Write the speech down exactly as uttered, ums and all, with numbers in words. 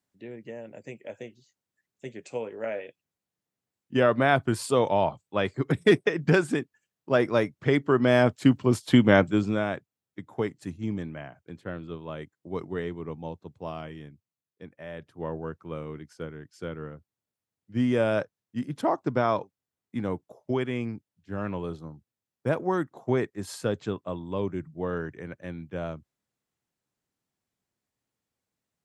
Do it again. I think I think I think you're totally right. Yeah, our math is so off. Like it doesn't like like paper math, two plus two math does not equate to human math in terms of like what we're able to multiply and and add to our workload, et cetera, et cetera. The uh you, you talked about, you know, quitting journalism. That word quit is such a, a loaded word. And and uh